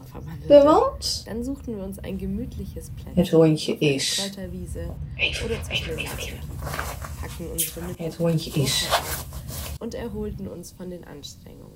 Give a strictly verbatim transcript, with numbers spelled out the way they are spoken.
verwandelte. Dann suchten wir uns ein gemütliches Plätzchen auf der Kräuterwiese oder zwischen den Blättern, packten unsere Mittel und erholten uns von den Anstrengungen.